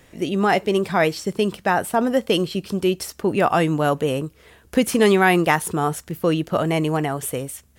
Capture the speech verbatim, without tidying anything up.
that you might have been encouraged to think about some of the things you can do to support your own well-being, putting on your own gas mask before you put on anyone else's.